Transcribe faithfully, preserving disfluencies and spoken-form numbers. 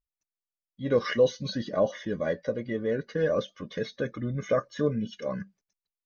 Jedoch schlossen sich auch vier weitere Gewählte aus Protest der Grünen Fraktion nicht an.